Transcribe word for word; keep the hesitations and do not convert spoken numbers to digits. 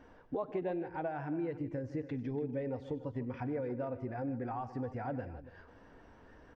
مؤكدا على أهمية تنسيق الجهود بين السلطة المحلية وإدارة الأمن بالعاصمة عدن.